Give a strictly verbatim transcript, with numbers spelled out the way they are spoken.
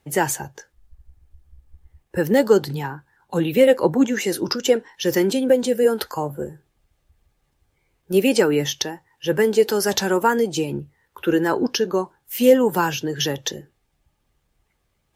Zasad. Pewnego dnia Oliwierek obudził się z uczuciem, że ten dzień będzie wyjątkowy. Nie wiedział jeszcze, że będzie to zaczarowany dzień, który nauczy go wielu ważnych rzeczy.